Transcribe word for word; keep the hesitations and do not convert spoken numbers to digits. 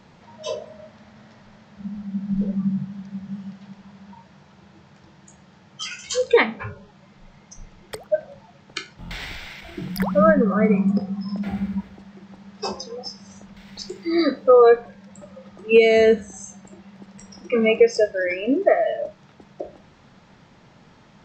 Okay. Oh, I'm lighting. Oh, look. Yes. You can make yourself a rainbow.